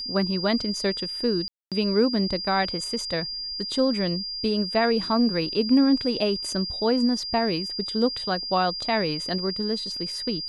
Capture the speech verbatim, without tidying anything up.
when he went in search of food, leaving Reuben to guard his sister. The children, being very hungry, ignorantly ate some poisonous berries which looked like wild cherries and were deliciously sweet.